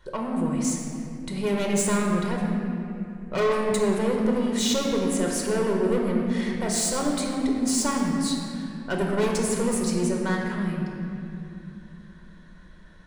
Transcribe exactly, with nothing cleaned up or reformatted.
own voice, to hear any sound whatever, owing to a vague belief shaping itself slowly within him that solitude and silence are the greatest felicities of mankind.